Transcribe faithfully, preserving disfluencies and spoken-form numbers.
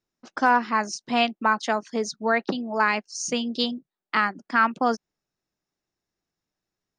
Kafka has spent much of his working life singing and composing.